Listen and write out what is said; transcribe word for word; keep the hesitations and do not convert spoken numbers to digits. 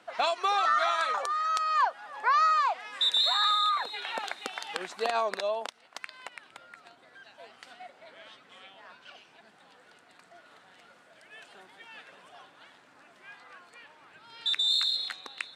Help move, guys! Run! First down, though.